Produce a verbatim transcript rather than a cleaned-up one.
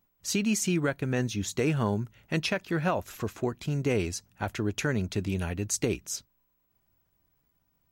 C D C recommends you stay home and check your health for fourteen days after returning to the United States.